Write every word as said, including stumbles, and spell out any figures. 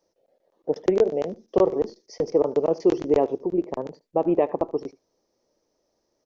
Posteriorment, Torres, sense abandonar els seus ideals republicans, va virar cap a posicions conservadores.